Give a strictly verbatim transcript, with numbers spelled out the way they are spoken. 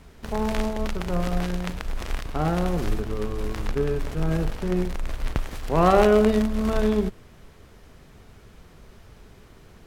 All the night, how little did I think, while in my